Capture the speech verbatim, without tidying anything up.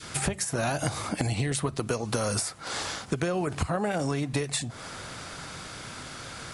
Fix that, and here's what the bill does. The bill would permanently ditch